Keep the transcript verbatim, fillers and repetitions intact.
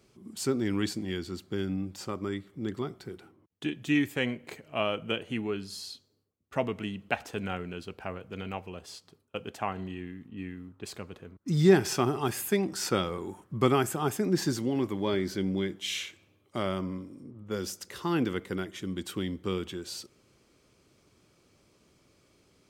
certainly in recent years, has been sadly neglected. Do, do you think uh, that he was probably better known as a poet than a novelist at the time you you discovered him? Yes, I, I think so. But I, th- I think this is one of the ways in which um, there's kind of a connection between Burgess